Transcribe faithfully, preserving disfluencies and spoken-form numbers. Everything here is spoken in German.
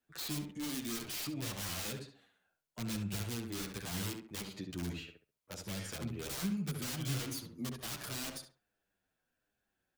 xylönölige Schuhmacher halt. Und dann daddeln wir drei Nächte durch. Was meinst du, Andreas? Und dann bewerben wir uns mit Ackrad